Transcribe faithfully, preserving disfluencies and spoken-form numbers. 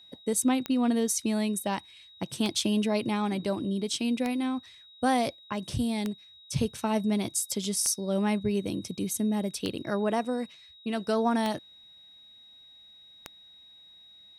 this might be one of those feelings that I can't change right now and I don't need to change right now, but I can take five minutes to just slow my breathing, to do some meditating or whatever, you know, go on a